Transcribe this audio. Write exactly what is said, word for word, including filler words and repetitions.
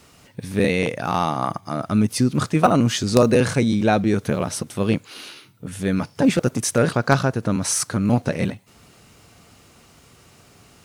והמציאות מכתיבה לנו שזו הדרך היעילה ביותר לעשות דברים. ומתי שאתה תצטרך לקחת את המסקנות האלה.